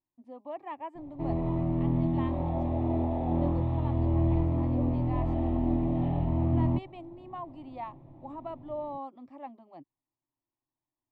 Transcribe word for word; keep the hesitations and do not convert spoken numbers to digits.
जोबोद रागा जोंदोंमोन आं जेब्ला आंनि टिमखौ नोगोद खालामनो थाखाय सारियाव नेगासिनो दंमोन अब्ला बे बेंकनि मावगिरिया बहाबा ब्लद ओंखारलांदोंमोन।